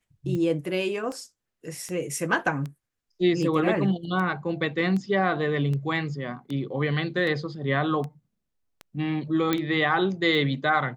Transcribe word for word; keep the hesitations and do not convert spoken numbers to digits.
y entre ellos se, se matan. Y se vuelve como una competencia de delincuencia y obviamente eso sería lo, lo ideal de evitar,